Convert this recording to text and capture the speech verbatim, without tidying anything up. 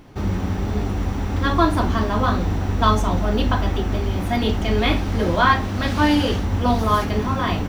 แล้วความสัมพันธ์ระหว่างเราสองคนนี่ปกติเป็นสนิทกันไหมหรือว่าไม่ค่อยลงรอยกันเท่าไหร่